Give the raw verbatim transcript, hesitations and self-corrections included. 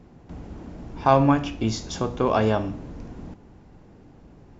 How much IS Soto Ayam